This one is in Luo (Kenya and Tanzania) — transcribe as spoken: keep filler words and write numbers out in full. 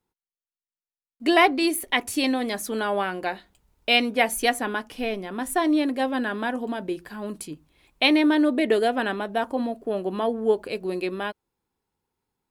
Gladys Atieno Nyasuna Wanga en jasiasa ma Kenya ma sani en gavana mar Homa Bay County. En ema nobedo gavana madhako mokwongo mawuok e gwenge mag